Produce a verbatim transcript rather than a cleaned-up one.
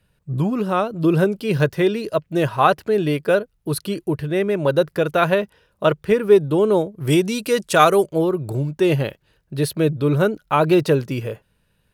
दूल्हा दुल्हन की हथेली अपने हाथ में लेकर उसकी उठने में मदद करता है और फिर वे दोनों वेदी के चारों ओर घूमते हैं, जिसमें दुल्हन आगे चलती है।